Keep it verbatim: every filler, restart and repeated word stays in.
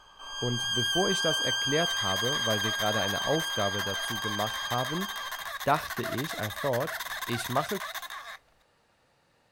Und bevor ich das erklärt habe, weil wir gerade eine Aufgabe dazu gemacht haben, dachte ich, I thought, ich mache